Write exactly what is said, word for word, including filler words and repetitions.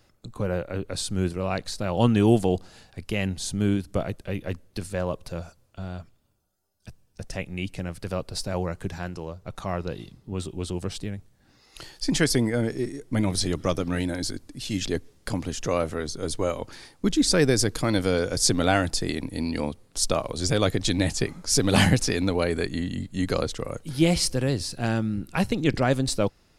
quite a, a smooth, relaxed style. On the oval, again, smooth, but I, I, I developed a, a a technique, and I've developed a style where I could handle a, a car that was was oversteering. It's interesting. Uh, I mean, obviously, your brother Marino is a hugely accomplished driver as, as well. Would you say there's a kind of a, a similarity in, in your styles? Is there like a genetic similarity in the way that you, you, you guys drive? Yes, there is. Um, I think your driving style